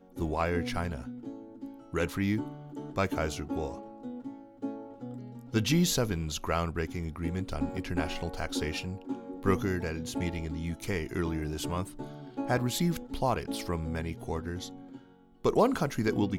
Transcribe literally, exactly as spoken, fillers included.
The Wire China. Read for you by Kaiser Kuo. The G seven's groundbreaking agreement on international taxation, brokered at its meeting in the U K earlier this month, had received plaudits from many quarters. But one country that will be